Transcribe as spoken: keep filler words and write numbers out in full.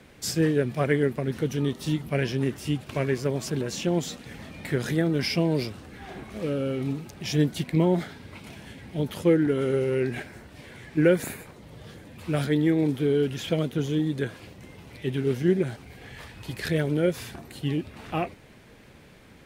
C'est par, par le code génétique, par la génétique, par les avancées de la science, que rien ne change euh, génétiquement entre l'œuf, la réunion de, du spermatozoïde et de l'ovule, qui crée un œuf qui a